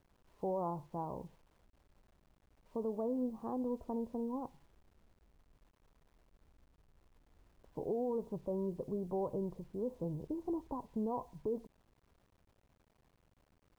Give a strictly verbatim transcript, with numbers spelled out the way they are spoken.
for ourselves, for the way we handle twenty twenty-one, for all of the things that we brought into fruition, even if that's not big